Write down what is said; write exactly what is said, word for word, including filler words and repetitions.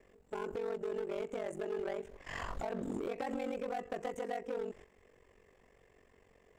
वहाँ पे वो दोनों गए थे, हस्बैंड एंड वाइफ, और एक आध महीने के बाद पता चला कि